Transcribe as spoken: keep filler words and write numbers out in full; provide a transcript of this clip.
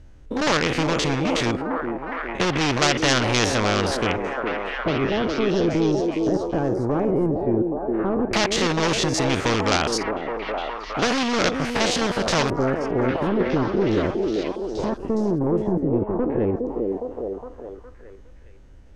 Or if you're watching on YouTube, it'll be right down here somewhere on the screen. What you actually going to do, let's dive right into how to capture emotions in your photographs. Whether you're a professional photographer or an amateur video, capturing emotions in your portraits